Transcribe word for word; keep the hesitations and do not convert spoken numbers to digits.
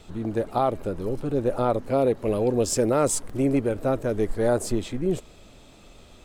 Vorbim de artă, de opere de artă, care până la urmă se nasc din libertatea de creație și din